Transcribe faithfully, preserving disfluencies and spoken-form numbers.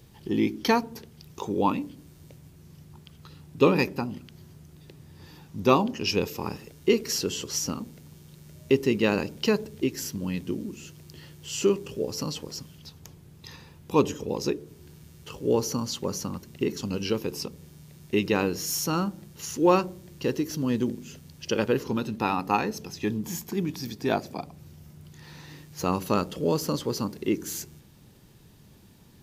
les quatre coins d'un rectangle. Donc, je vais faire x sur cent est égal à quatre x moins douze sur trois cent soixante. Produit croisé, trois cent soixante x, on a déjà fait ça, égale cent fois quatre x moins douze. Je te rappelle qu'il faut mettre une parenthèse parce qu'il y a une distributivité à faire. Ça va faire trois cent soixante x